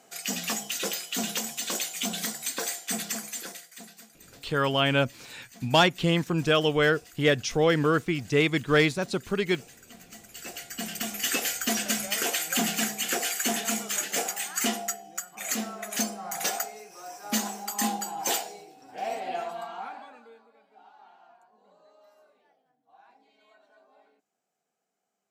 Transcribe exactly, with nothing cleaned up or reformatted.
Carolina. Mike came from Delaware. He had Troy Murphy, David Graves. That's a pretty good...